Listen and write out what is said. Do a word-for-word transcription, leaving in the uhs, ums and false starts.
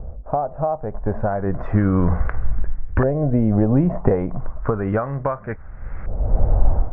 Hot Topic decided to bring the release date for the Young Buck